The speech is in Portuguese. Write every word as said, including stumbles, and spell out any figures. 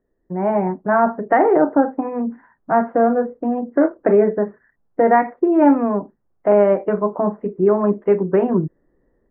né? Nossa, até eu tô assim, achando assim, surpresa. Será que hum, é, eu vou conseguir um emprego bem?